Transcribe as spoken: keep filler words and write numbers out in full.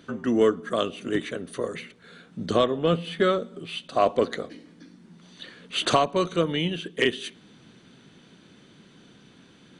Word translation first. Dharmasya sthapaka. Sthapaka means